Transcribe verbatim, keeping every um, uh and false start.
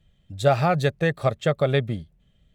ଯାହା ଯେତେ ଖର୍ଚ୍ଚ କଲେ ବି,